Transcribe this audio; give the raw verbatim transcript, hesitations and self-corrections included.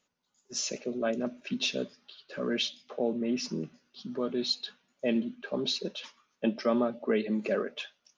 The second lineup featured guitarist Paul Mason, keyboardist Andy Tomsett, and drummer Graham Garrett.